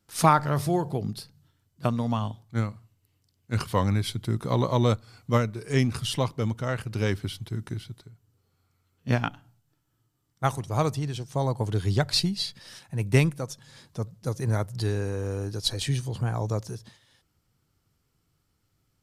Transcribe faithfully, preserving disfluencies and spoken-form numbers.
vaker voorkomt dan normaal. Ja. En gevangenis natuurlijk. Alle, alle, waar de één geslacht bij elkaar gedreven is natuurlijk. Is het, uh... Ja. Nou goed, we hadden het hier dus ook vooral ook over de reacties. En ik denk dat, dat, dat inderdaad, de, dat zei Suze volgens mij al, dat het